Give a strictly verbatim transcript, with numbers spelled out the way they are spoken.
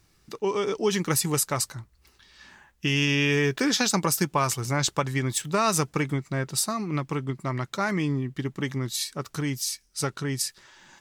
Очень красивая сказка. И ты решаешь там простые пазлы, знаешь, подвинуть сюда, запрыгнуть на это сам, напрыгнуть нам на камень, перепрыгнуть, открыть, закрыть,